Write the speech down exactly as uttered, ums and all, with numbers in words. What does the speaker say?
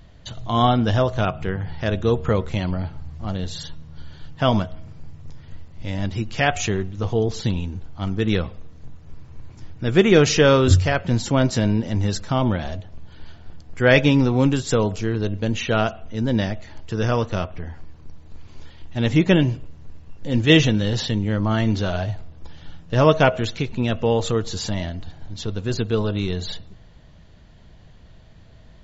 on the helicopter had a GoPro camera on his helmet, and he captured the whole scene on video. The video shows Captain Swenson and his comrade dragging the wounded soldier that had been shot in the neck to the helicopter. And if you can envision this in your mind's eye, the helicopter is kicking up all sorts of sand, and so the visibility is